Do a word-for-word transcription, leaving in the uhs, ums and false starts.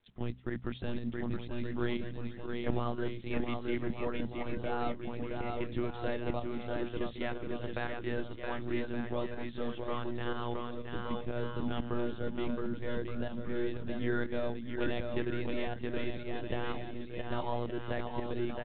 zero point three percent in twenty twenty-three, and while the C N B C reporting points out, we can't get too excited about too excited just yet, because the fact is, one reason growth is so strong now is because the numbers are being compared to that period of a year ago when activity and the activity is down. Now all of this activity